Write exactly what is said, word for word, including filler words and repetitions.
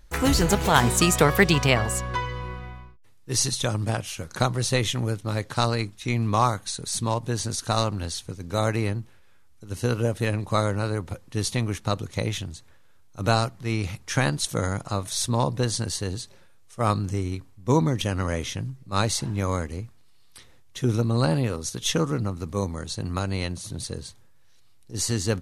Exclusions apply. See store for details. This is John Batchelor. Conversation with my colleague Gene Marks, a small business columnist for The Guardian, for the Philadelphia Inquirer, and other distinguished publications, about the transfer of small businesses from the boomer generation, my seniority, to the millennials, the children of the boomers in many instances. This is a